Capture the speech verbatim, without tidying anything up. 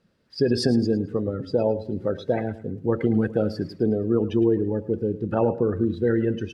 citizens and from ourselves and for our staff and working with us. It's been a real joy to work with a developer who's very interested